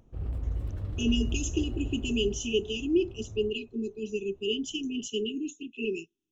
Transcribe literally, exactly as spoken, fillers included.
En el cas que l'aprofitament sigui tèrmic, es prendrà com a cost de referència mil cent euros per quilowatt.